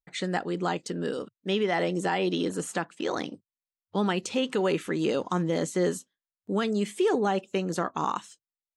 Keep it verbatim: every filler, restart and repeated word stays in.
direction that we'd like to move. Maybe that anxiety is a stuck feeling. Well, my takeaway for you on this is when you feel like things are off,